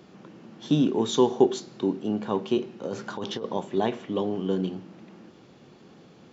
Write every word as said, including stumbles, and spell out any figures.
he also hopes to inculcate A culture of lifelong learning